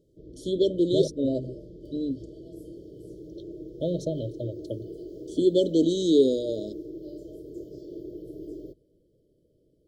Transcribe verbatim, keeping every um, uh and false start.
في برضه ليه امم اه سامع طبعا طبعا في برضه ليه